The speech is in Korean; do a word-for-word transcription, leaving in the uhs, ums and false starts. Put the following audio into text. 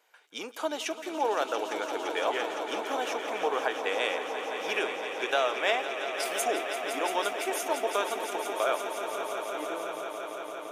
인터넷 쇼핑몰을 한다고 생각해보세요. 예. 인터넷 쇼핑몰을 할 때 이름, 그 다음에 주소 이런 거는 필수 정보일까요? 선택 정보일까요?